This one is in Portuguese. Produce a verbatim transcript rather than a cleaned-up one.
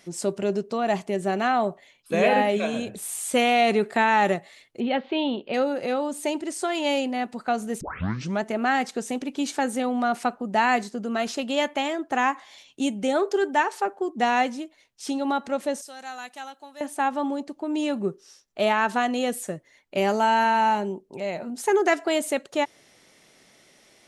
Eu sou produtora artesanal, e Sério, aí, cara? sério, cara. E assim, eu, eu sempre sonhei, né, por causa desse curso de matemática, eu sempre quis fazer uma faculdade e tudo mais. Cheguei até a entrar, e dentro da faculdade tinha uma professora lá que ela conversava muito comigo, é a Vanessa. Ela, é, você não deve conhecer porque